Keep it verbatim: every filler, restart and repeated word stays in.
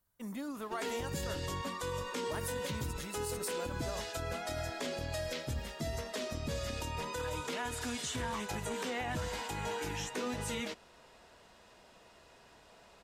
He knew the right answer. Why didn't Jesus, Jesus just let him go? А я скучаю по тебе и жду тебя.